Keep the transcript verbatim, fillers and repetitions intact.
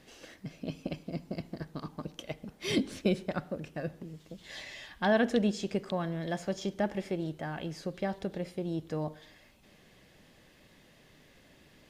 Ok, ci siamo capiti. Allora tu dici che con la sua città preferita, il suo piatto preferito